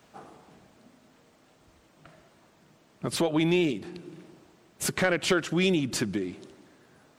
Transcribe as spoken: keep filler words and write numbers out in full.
That's what we need. It's the kind of church we need to be.